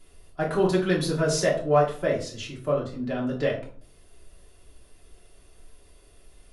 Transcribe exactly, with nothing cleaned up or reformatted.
I caught a glimpse of her set white face as she followed him down the deck.